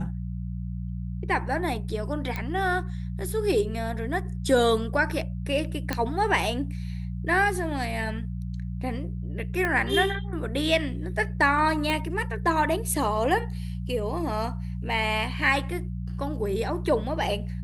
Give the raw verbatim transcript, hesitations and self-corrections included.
Cái tập đó này kiểu con rắn nó nó xuất hiện ờ, rồi nó trườn qua cái cái cái cổng á bạn. Đó xong rồi ờ, rảnh cái rảnh đó nó màu đen, nó rất to nha, cái mắt nó to đáng sợ lắm, kiểu hả. Mà hai cái con quỷ áo trùng á bạn,